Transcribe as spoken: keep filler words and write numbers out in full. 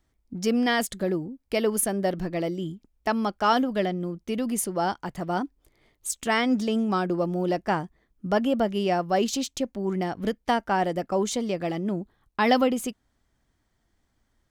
ಜಿಮ್ನಾಸ್ಟ್‌ಗಳು ಕೆಲವು ಸಂದರ್ಭಗಳಲ್ಲಿ ತಮ್ಮ ಕಾಲುಗಳನ್ನು ತಿರುಗಿಸುವ ಅಥವಾ ಸ್ಟ್ರ್ಯಾಡ್ಲಿಂಗ್ ಮಾಡುವ ಮೂಲಕ ಬಗೆಬಗೆಯ ವೈಶಿಷ್ಟ್ಯಪೂರ್ಣ ವೃತ್ತಾಕಾರದ ಕೌಶಲ್ಯಗಳನ್ನು ಅಳವಡಿಸಿಕೊಳ್ಳುತ್ತಾರೆ.